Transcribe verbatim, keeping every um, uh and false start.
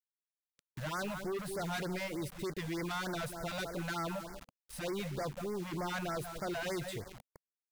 रामपुर शहर में स्थित विमान स्थलक नाम सईदपुर विमान स्थल अछि।